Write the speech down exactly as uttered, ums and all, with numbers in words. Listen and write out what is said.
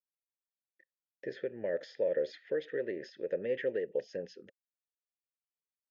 This would mark Slaughter's first release with a major label since